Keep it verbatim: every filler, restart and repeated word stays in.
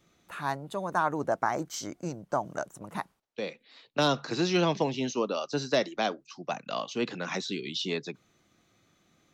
谈中国大陆的白纸运动了，怎么看？对，那可是就像凤馨说的，这是在礼拜五出版的、哦，所以可能还是有一些这个